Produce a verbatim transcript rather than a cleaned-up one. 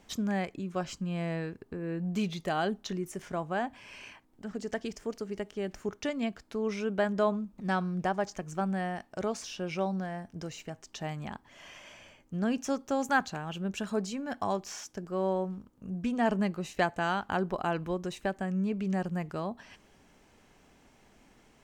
i właśnie digital, czyli cyfrowe. Chodzi o takich twórców i takie twórczynie, którzy będą nam dawać tak zwane rozszerzone doświadczenia. No i co to oznacza? Że my przechodzimy od tego binarnego świata albo albo do świata niebinarnego.